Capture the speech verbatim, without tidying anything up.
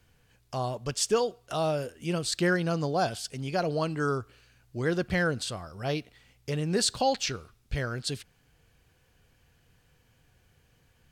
uh, but still, uh, you know, scary nonetheless. And you got to wonder where the parents are, right? And in this culture, parents, if